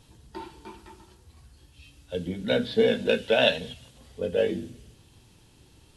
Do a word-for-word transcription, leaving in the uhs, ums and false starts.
I did not say at that time, but I